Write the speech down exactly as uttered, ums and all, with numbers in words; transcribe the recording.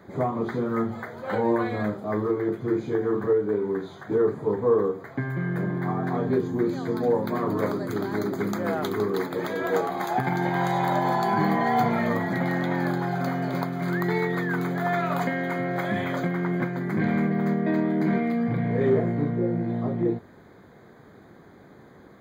Trauma Center. Oh, and uh, I really appreciate everybody that was there for her. And I, I just wish some more of my relatives would have been there for her.